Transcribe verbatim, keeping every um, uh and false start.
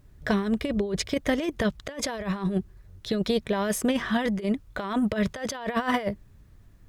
काम के बोझ के तले दबता जा रहा हूँ क्योंकि क्लास में हर दिन काम बढ़ता जा रहा है।